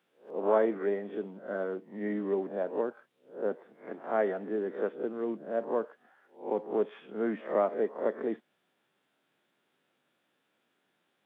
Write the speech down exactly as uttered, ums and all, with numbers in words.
a wide-ranging uh, new road network that can tie into the existing road network, but which moves traffic quickly.